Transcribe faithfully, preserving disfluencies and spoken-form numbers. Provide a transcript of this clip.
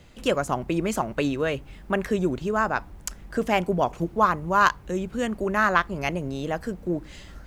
เกี่ยวกับสองปีไม่สองปีเว้ยมันคืออยู่ที่ว่าแบบคือแฟนกูบอกทุกวันว่าเอ้ยเพื่อนกูน่ารักอย่างนั้นอย่างนี้แล้วคือกู